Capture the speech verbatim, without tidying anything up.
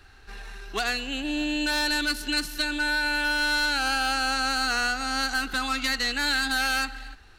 وأنا لمسنا السماء فوجدناها